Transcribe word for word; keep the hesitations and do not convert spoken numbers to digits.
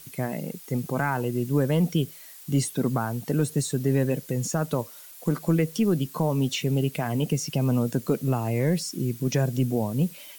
e temporale dei due eventi disturbante. Lo stesso deve aver pensato quel collettivo di comici americani che si chiamano The Good Liars, i bugiardi buoni,